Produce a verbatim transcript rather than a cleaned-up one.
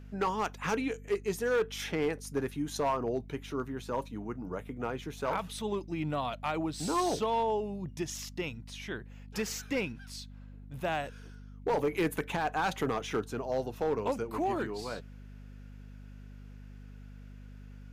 not? How do you... Is there a chance that if you saw an old picture of yourself, you wouldn't recognize yourself? Absolutely not. I was no. so distinct, sure, distinct that... Well, it's the cat astronaut shirts in all the photos of that would give you away.